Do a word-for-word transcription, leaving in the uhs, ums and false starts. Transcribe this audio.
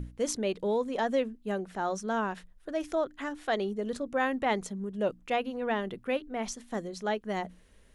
This made all the other young fowls laugh, for they thought how funny the little brown bantam would look dragging around a great mess of feathers like that.